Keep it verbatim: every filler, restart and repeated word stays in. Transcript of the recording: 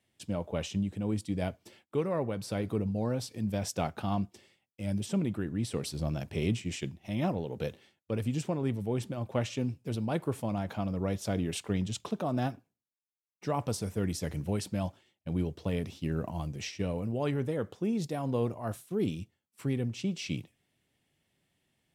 voicemail question, you can always do that. Go to our website, go to morris invest dot com, and there's so many great resources on that page. You should hang out a little bit. But if you just want to leave a voicemail question, there's a microphone icon on the right side of your screen. Just click on that, drop us a thirty-second voicemail, and we will play it here on the show. And while you're there, please download our free Freedom Cheat Sheet.